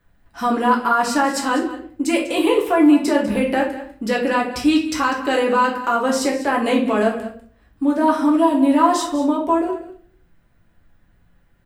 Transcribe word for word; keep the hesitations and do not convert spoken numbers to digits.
हमरा आशा छल जे एहन फर्नीचर भेटत जकरा ठीक ठाक करयबाक आवश्यकता नहि पड़त, मुदा हमरा निराश होमय पड़ल।